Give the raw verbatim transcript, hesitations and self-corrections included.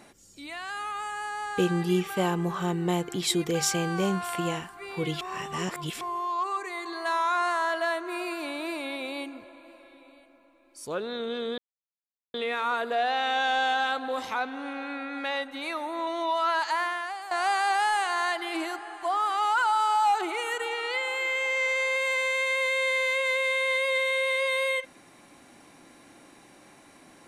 Bendice a Muhammad y su descendencia purificada. صل على محمد وآله الطاهرين.